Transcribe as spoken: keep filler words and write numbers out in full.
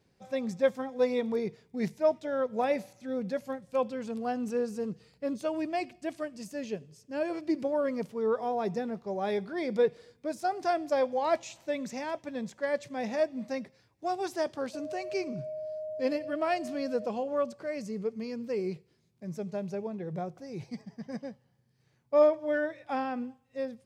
things differently, and we, we filter life through different filters and lenses, and, and so we make different decisions. Now, it would be boring if we were all identical, I agree, but, but sometimes I watch things happen and scratch my head and think, what was that person thinking? And it reminds me that the whole world's crazy but me and thee, and sometimes I wonder about thee. Well, we're um,